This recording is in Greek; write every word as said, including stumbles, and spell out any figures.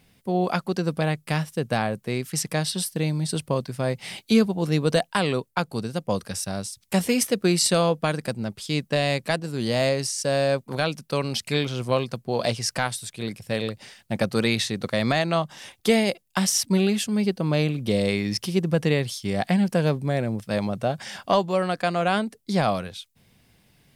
που ακούτε εδώ πέρα κάθε Τετάρτη, φυσικά στο streaming, στο Spotify ή από οπουδήποτε αλλού ακούτε τα podcast σας. Καθίστε πίσω, πάρτε κάτι να πιείτε, κάντε δουλειές, βγάλετε τον σκύλο σας βόλτα που έχει σκάσει το σκύλο και θέλει να κατουρίσει το καημένο και ας μιλήσουμε για το male gaze και για την πατριαρχία. Ένα από τα αγαπημένα μου θέματα, όπου μπορώ να κάνω rant για ώρες.